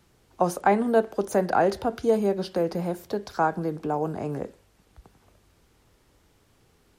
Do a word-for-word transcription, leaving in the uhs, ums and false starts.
Aus hundert Prozent Altpapier hergestellte Hefte tragen den blauen Engel.